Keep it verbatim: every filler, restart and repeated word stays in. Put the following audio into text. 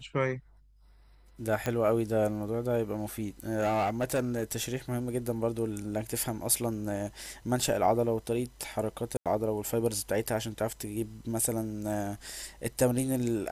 شوية. ده حلو قوي، ده الموضوع ده هيبقى مفيد. آه، عامة التشريح مهم جدا برضو انك تفهم اصلا آه، منشأ العضلة وطريقة حركات العضلة والفايبرز بتاعتها، عشان تعرف تجيب مثلا آه، التمرين